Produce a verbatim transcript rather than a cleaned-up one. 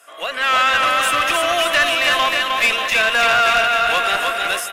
ونعم سجودا لرب الجلال.